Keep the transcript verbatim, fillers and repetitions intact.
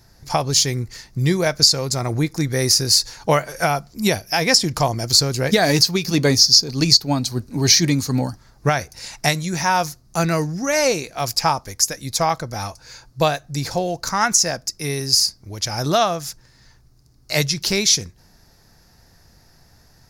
publishing new episodes on a weekly basis, or uh, yeah, I guess you'd call them episodes, right? Yeah, it's weekly basis, at least once. We're, we're shooting for more. Right. And you have an array of topics that you talk about, but the whole concept is, which I love, education.